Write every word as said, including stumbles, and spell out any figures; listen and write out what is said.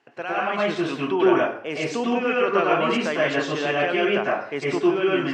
Trama y su estructura, Estúpido el protagonista y la sociedad que habita, Estúpido el